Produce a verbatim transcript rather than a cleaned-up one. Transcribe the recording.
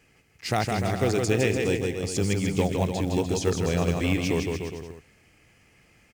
tracking macros that say, hey, like, assuming you don't want to look a certain way on a beach, or